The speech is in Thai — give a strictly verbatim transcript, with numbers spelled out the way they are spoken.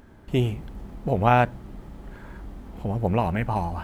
พี่ผมว่าผมว่าผมหล่อไม่พอว่ะ